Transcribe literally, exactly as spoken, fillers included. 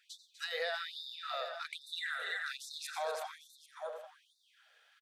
They have uh, a computer that's powerful.